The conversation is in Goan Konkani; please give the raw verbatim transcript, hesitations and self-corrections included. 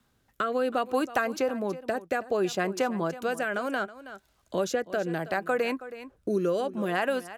आवय बापूय तांचेर मोडटात त्या पयशांचें म्हत्व जाणवना अशा तरणाट्यांकडेन उलोवप म्हळ्यारूच